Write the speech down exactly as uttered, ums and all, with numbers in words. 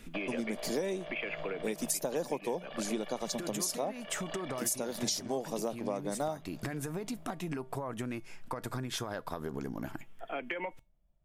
ובמקרה תצטרך אותו בשביל לקחת שם את המשחק, תצטרך לשמור חזק בהגנה. Conservative পার্টির লক্ষ্য অর্জনে কতখানি সহায়ক হবে বলে মনে হয়?